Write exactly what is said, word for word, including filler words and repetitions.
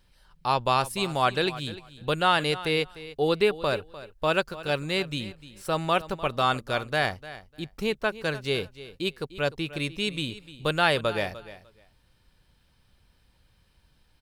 आभासी माडल गी बनाने ते ओह्‌दे पर परख करने दी समर्थ प्रदान करदा ऐ, इत्थें तक्कर जे इक प्रतिकृति बी बनाए बगैर।